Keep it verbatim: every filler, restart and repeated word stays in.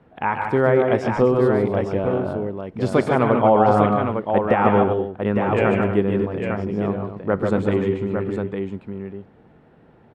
actor, I, I suppose, or like, uh, or like just like kind of an all around, kind of like all around, dabble in like trying to get in, like trying to, you know, represent the Asian, represent the Asian community.